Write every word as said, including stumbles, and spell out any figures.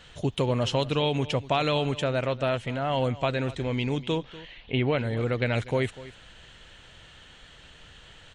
justo con nosotros, muchos palos, muchas derrotas al final o empate en el último minuto. Y bueno, yo creo que en Alcoy